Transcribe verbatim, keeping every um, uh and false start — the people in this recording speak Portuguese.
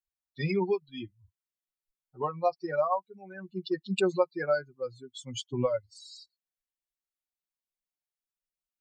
Tem o Rodrigo. Agora no lateral, que eu não lembro quem que é, quem que é os laterais do Brasil que são titulares.